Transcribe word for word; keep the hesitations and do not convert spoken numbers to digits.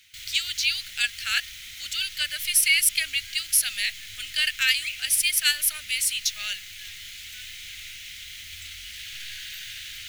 क्यूजीक अर्थात पुजुल कदफिसेस के मृत्युक समय हुनकर आयु अस्सी साल से बेसी छल।